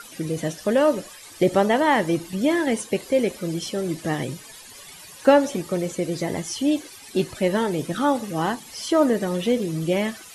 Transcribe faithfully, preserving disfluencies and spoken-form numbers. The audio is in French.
Tous les astrologues, les Pandavas avaient bien respecté les conditions du pari. Comme s'ils connaissaient déjà la suite, il prévint les grands rois sur le danger d'une guerre